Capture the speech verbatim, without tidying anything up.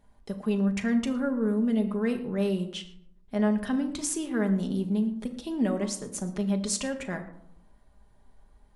The queen returned to her room in a great rage, and on coming to see her in the evening, the king noticed that something had disturbed her.